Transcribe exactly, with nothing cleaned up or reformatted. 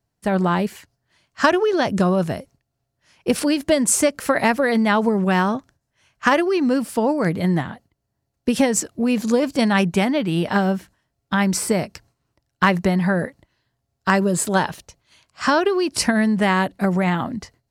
our life? How do we let go of it? If we've been sick forever and now we're well, how do we move forward in that? Because we've lived an identity of, I'm sick, I've been hurt, I was left. How do we turn that around